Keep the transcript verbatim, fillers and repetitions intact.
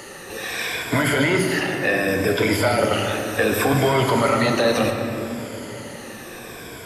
Muy feliz eh, de utilizar el fútbol como herramienta de transporte.